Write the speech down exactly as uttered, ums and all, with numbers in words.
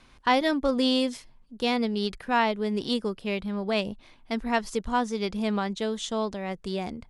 "I don't believe," Ganymede cried when the eagle carried him away, and perhaps deposited him on Joe's shoulder at the end.